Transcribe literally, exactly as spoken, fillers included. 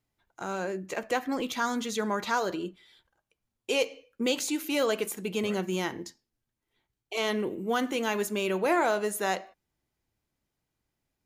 uh, definitely challenges your mortality. It makes you feel like it's the beginning right. of the end. And one thing I was made aware of is that